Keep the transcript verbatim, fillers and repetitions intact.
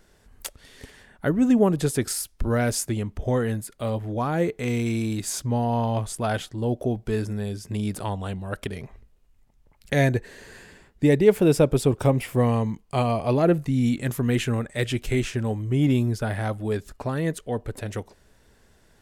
I really want to just express the importance of why a small slash local business needs online marketing. And the idea for this episode comes from uh, a lot of the informational and educational meetings I have with clients or potential clients.